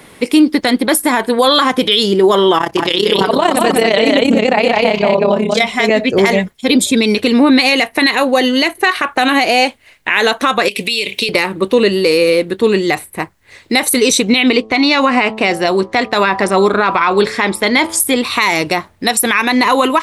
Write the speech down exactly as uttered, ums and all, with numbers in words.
لك انت انت بس هت والله هتدعي لي، والله هتدعي لي والله انا بدعي لي غير اي حاجه والله يا حبيبه قلبي ما تحرمش منك. المهم ايه لفنا اول لفه حطيناها ايه على طبق كبير كده بطول بطول اللفه. نفس الاشي بنعمل التانية وهكذا والتالتة وهكذا والرابعه والخامسه نفس الحاجه، نفس ما عملنا اول واحده